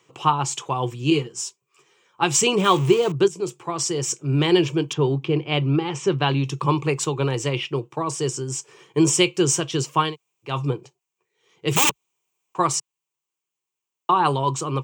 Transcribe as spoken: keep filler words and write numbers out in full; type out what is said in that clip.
the past twelve years. I've seen how their business process management tool can add massive value to complex organizational processes in sectors such as finance and government. If you process dialogues on the